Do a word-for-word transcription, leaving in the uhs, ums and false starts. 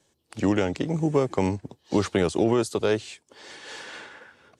Julian Gegenhuber, komme ursprünglich aus Oberösterreich.